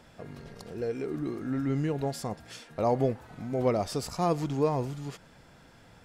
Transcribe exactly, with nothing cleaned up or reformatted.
Le, le, le, le mur d'enceinte. Alors bon, bon voilà, ça sera à vous de voir, à vous de vous...